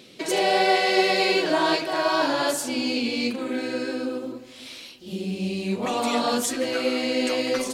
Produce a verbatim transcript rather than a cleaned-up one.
Day like us he grew. He was lit